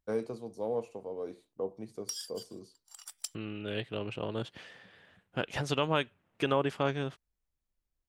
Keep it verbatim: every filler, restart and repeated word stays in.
hält das Wort Sauerstoff, aber ich glaube nicht, dass es das ist. Hm, Nee, glaube ich auch nicht. Kannst du doch mal genau die Frage?